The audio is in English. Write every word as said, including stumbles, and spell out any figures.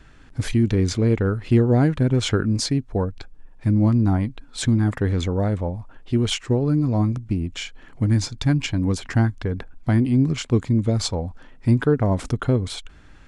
A few days later, he arrived at a certain seaport, and one night, soon after his arrival, he was strolling along the beach when his attention was attracted by an English-looking vessel anchored off the coast.